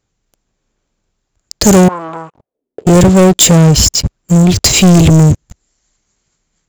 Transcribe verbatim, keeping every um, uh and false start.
тролли первая часть мультфильмы